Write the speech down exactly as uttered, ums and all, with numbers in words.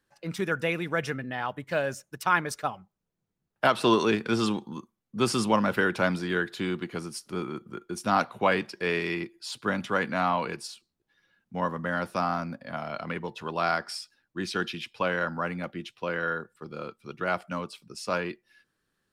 into their daily regimen now because the time has come. Absolutely. This is this is one of my favorite times of the year too, because it's the, the it's not quite a sprint right now. It's more of a marathon. Uh, I'm able to relax, research each player. I'm writing up each player for the for the draft notes for the site.